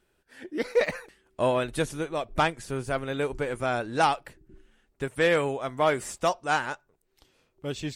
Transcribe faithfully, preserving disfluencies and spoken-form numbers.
Yeah. Oh, and it just looked like Banks was having a little bit of uh, luck. Deville and Rose stopped that. But she's